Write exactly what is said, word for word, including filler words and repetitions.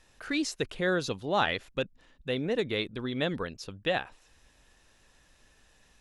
increase the cares of life, but they mitigate the remembrance of death.